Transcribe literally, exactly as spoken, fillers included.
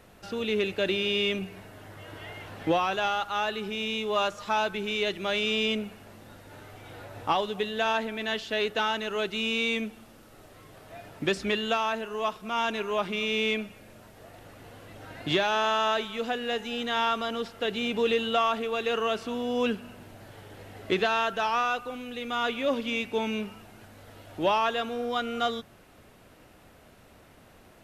रसूलिहिल करीम व अला आलिहि व अस्हाबिहि अजमईन। औज़ु बिल्लाहि मिनश शैतानिर रजीम। बिस्मिल्लाहिर रहमानिर रहीम। या अय्युहल्लज़ीना आमनुस्तजीबु लिल्लाहि व लिर्रसूल इज़ा दआकुम लिमा युहयीकुम वअलमू अन्नल्लाह